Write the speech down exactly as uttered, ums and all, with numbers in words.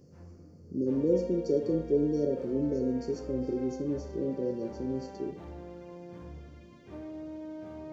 Members can check and print their account balances, contribution history and transaction history.